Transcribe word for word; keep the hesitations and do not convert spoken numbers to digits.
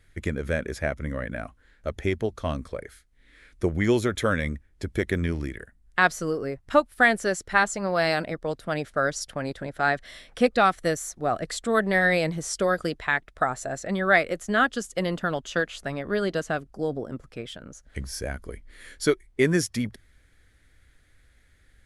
event is happening right now, a papal conclave. The wheels are turning to pick a new leader. Absolutely. Pope Francis, passing away on April twenty-first, twenty twenty-five, kicked off this, well, extraordinary and historically packed process. And you're right, it's not just an internal church thing. It really does have global implications. Exactly. So in this deep